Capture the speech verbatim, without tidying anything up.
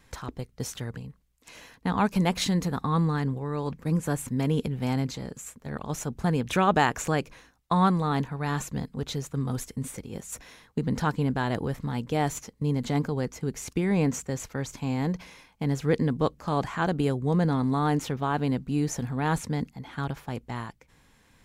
topic disturbing. Now, our connection to the online world brings us many advantages. There are also plenty of drawbacks, like online harassment, which is the most insidious. We've been talking about it with my guest, Nina Jankowicz, who experienced this firsthand and has written a book called How to Be a Woman Online, Surviving Abuse and Harassment, and How to Fight Back.